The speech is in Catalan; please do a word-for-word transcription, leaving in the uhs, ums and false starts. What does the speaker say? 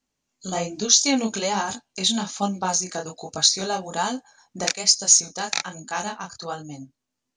La indústria nuclear és una font bàsica d'ocupació laboral d'aquesta ciutat encara actualment.